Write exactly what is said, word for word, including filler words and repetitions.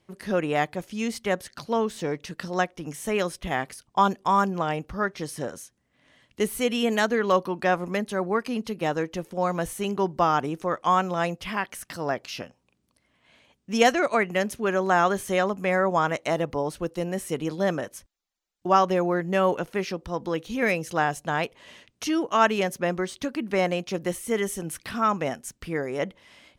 Kodiak a few steps closer to collecting sales tax on online purchases. The city and other local governments are working together to form a single body for online tax collection. The other ordinance would allow the sale of marijuana edibles within the city limits. While there were no official public hearings last night, two audience members took advantage of the citizens' comments period